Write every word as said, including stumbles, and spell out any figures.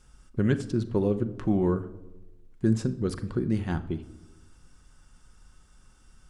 Amidst his beloved poor, Vincent was completely happy.